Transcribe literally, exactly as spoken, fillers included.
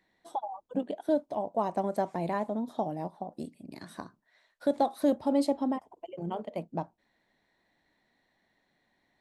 ขอทุกอย่างคือต่อกว่าตองจะไปได้ตองต้องขอแล้วขออีกอย่างเงี้ยค่ะคือตองคือพ่อไม่ใช่พ่อแม่ขอไปเลี้ยงนอกแต่เด็กแบบ